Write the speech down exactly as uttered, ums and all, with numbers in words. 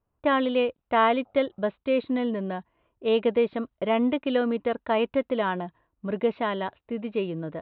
നൈനിറ്റാളിലെ Tallital bus സ്റ്റേഷനിൽ നിന്ന് ഏകദേശം രണ്ട് കിലോമീറ്റർ കയറ്റത്തിലാണ് മൃഗശാല സ്ഥിതി ചെയ്യുന്നത്.